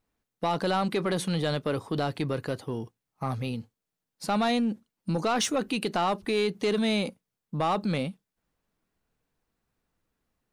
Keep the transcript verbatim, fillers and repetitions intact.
پاک کلام کے پڑھے سنے جانے پر خدا کی برکت ہو، آمین۔ سامعین، مکاشوہ کی کتاب کے تیرہویں باب میں